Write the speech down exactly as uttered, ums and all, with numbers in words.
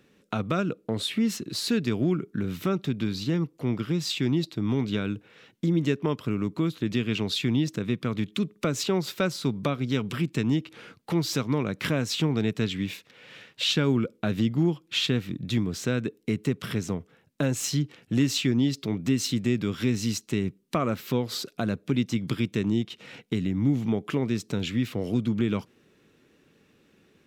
À Bâle, en Suisse, se déroule le vingt-deuxième congrès sioniste mondial. Immédiatement après l'Holocauste, les dirigeants sionistes avaient perdu toute patience face aux barrières britanniques concernant la création d'un État juif. Shaul Avigour, chef du Mossad, était présent. Ainsi, les sionistes ont décidé de résister par la force à la politique britannique et les mouvements clandestins juifs ont redoublé leur